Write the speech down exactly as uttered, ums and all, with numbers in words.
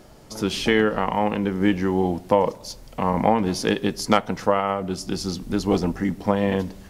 To share our own individual thoughts um, on this. It, it's not contrived. This, this, is, this wasn't pre-planned.